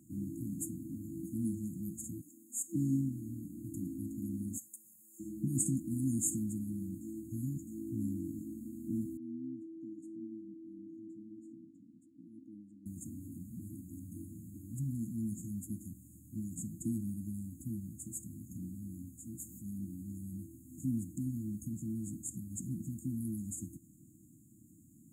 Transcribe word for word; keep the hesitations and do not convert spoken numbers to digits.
He was beating country music stars. I don't think he knew